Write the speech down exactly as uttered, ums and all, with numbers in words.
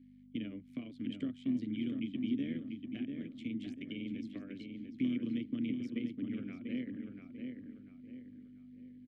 you know, follow some instructions and you don't need to be there, that like changes the game as far as being able to make money in the space when you're not there.